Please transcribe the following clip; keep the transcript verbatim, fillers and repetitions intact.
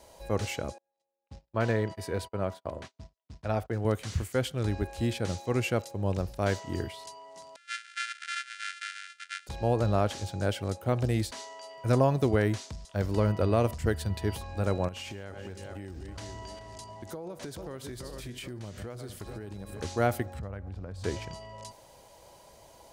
Photoshop. My name is Espen Oxholm, and I've been working professionally with KeyShot and Photoshop for more than five years. Small and large international companies, and along the way, I've learned a lot of tricks and tips that I want to share with you. The goal of this course is to teach you my process for creating a photographic product visualization.